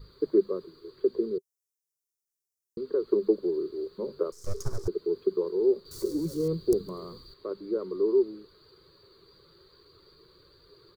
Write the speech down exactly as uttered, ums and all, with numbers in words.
ဖြစ်ပါသည်ဖြစ်သိနေဒီကဆုံပုဂ္ဂိုလ်တွေကိုနော်ဒါဖြစ်တော့ဖြစ်တော့တော့ဦးချင်းပုံမှာပါတီကမလို့တော့ဘူး